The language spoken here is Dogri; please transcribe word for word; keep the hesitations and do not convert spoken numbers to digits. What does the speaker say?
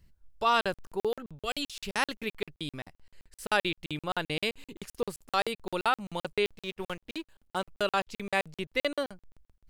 भारत कोल बड़ी शैल क्रिकट टीम ऐ। साढ़ी टीमा ने इक सौ सताई कोला मते टी ट्वेंटी अंतर्राश्ट्री मैच जित्ते न।